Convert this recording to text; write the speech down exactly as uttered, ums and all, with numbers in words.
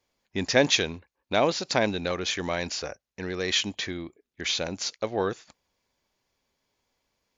The intention, now is the time to notice your mindset in relation to your sense of worth,